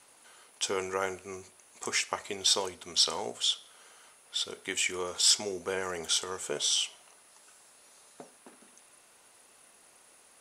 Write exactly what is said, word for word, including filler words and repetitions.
turned round and pushed back inside themselves, so it gives you a small bearing surface.